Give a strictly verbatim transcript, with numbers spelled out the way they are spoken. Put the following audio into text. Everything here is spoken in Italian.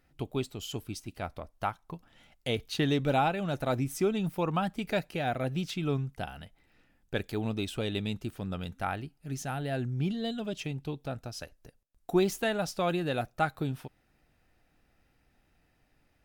Tutto questo sofisticato attacco è celebrare una tradizione informatica che ha radici lontane, perché uno dei suoi elementi fondamentali risale al millenovecentottantasette. Questa è la storia dell'attacco informatico.